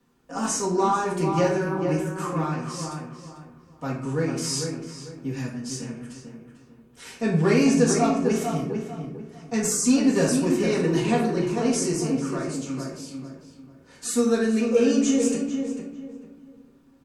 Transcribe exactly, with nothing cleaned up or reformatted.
us alive together with Christ. By grace you have been saved. And raised us up with him, and seated us with him in the heavenly places in Christ Jesus, so that in the ages to